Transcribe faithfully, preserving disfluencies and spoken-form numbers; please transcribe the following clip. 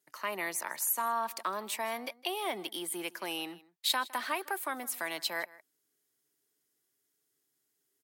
Recliners are soft, on-trend, and easy to clean. Shop the high-performance furniture